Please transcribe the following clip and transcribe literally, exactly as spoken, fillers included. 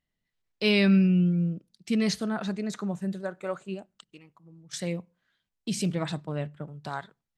Em, tienes zona, o sea, tienes como centros de arqueología que tienen como museo y siempre vas a poder preguntar